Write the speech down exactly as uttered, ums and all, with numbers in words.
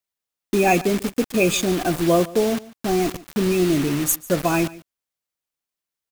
The identification of local plant communities provides